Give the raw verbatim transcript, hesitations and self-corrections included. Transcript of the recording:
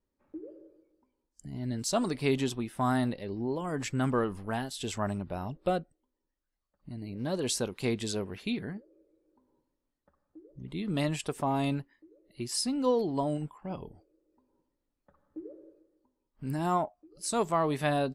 And in some of the cages we find a large number of rats just running about, but in another set of cages over here, we do manage to find a single lone crow. Now, so far we've had